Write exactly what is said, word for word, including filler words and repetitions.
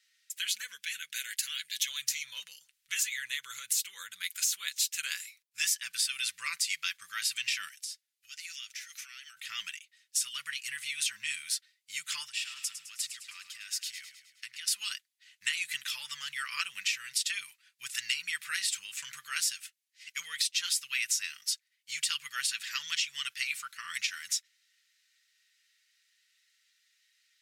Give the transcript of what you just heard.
There's never been a better time to join T-Mobile. Visit your neighborhood store to make the switch today. This episode is brought to you by Progressive Insurance. Whether you love true crime or comedy, celebrity interviews or news, you call the shots on what's in your podcast queue. And guess what? Now you can call them on your auto insurance too, with the Name Your Price tool from Progressive. It works just the way it sounds. You tell Progressive how much you want to pay for car insurance,